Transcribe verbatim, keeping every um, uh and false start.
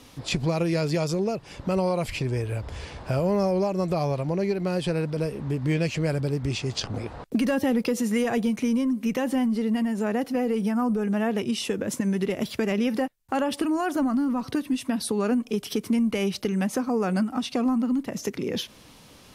çipləri yaz yazırlar, mən onlara fikir verirəm. Ona, onlarla da alıram. Ona görə mənə şöyle belə büyünə kimi elə belə bir şey çıxmıyor. Qida Təhlükəsizliyi Agentliyinin Qida Zəncirinə Nəzarət və Regional Bölmələrlə İş Şöbəsinin müdiri Əkbər Əliyev də araşdırmalar zamanı vaxtı ötmüş məhsulların etiketinin dəyişdirilməsi hallarının aşkarlandığını təsdiqləyir.